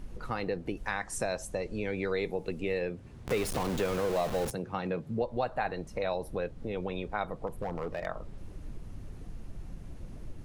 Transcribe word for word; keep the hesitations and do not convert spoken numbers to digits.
kind of the access that, you know, you're able to give based on donor levels and kind of what, what that entails with, you know, when you have a performer there.